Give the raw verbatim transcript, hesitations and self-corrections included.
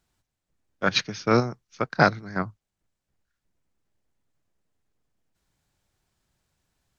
Acho que é só, só caro, na real.